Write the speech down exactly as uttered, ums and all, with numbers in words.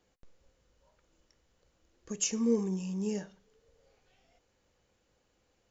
почему мне не